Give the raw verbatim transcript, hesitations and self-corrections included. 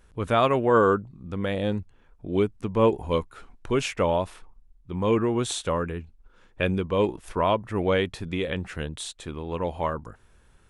Without a word, the man with the boat hook pushed off, the motor was started, and the boat throbbed her way to the entrance to the little harbor.